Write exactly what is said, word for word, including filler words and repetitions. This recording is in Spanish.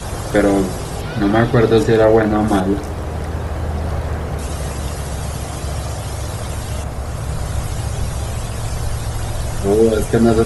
pero no me acuerdo si era bueno o malo. Oh, es que no